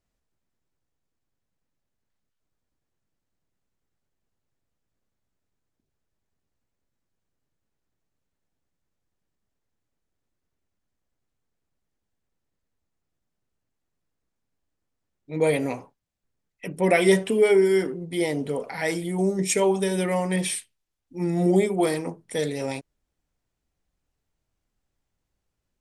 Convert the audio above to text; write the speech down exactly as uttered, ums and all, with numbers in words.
Bueno, eh, por ahí estuve viendo, hay un show de drones muy bueno que le va.